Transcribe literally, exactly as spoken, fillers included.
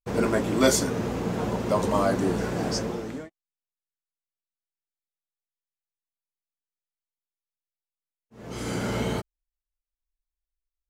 It'll make you listen. That was my idea. Absolutely.